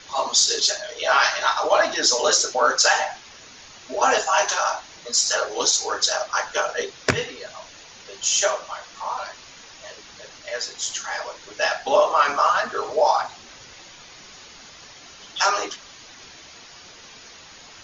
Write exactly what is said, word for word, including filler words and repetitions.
publicist, you know, and I, what I get is a list of where it's at. What if I got, instead of a list of where it's at, I got a video that showed my product and, and as it's traveling? Would that blow my mind or what? How many